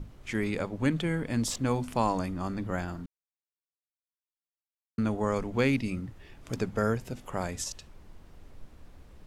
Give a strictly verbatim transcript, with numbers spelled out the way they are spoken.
of winter and snow falling on the ground, and the world waiting for the birth of Christ.